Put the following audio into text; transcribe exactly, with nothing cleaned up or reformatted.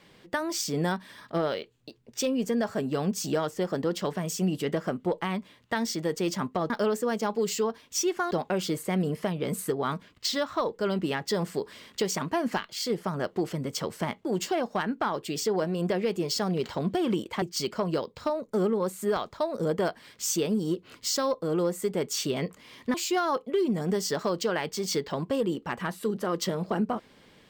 当时呢，呃，监狱真的很拥挤哦，所以很多囚犯心里觉得很不安。当时的这场暴动，俄罗斯外交部说，西方有二十三名犯人死亡之后，哥伦比亚政府就想办法释放了部分的囚犯。鼓吹环保、举世闻名的瑞典少女童贝里，她指控有通俄罗斯哦，通俄的嫌疑，收俄罗斯的钱。那需要绿能的时候，就来支持童贝里，把她塑造成环保。